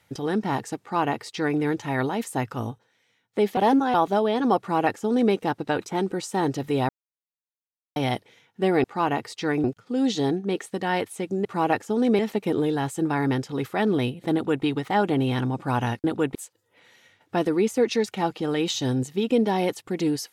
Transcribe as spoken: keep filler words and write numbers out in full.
impacts of products during their entire life cycle. They found that although animal products only make up about ten percent of the average diet, their in products during inclusion makes the diet significant products only significantly less environmentally friendly than it would be without any animal product. It would be. By the researchers' calculations, vegan diets produce